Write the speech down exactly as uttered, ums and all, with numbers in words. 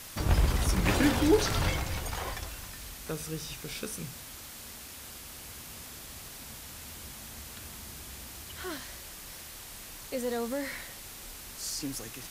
Ist die mittelgut? Das ist richtig beschissen. Is it over? Seems like it.